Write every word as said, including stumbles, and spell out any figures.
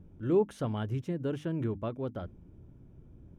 लोक समाधीचें दर्शन घेवपाक वतात.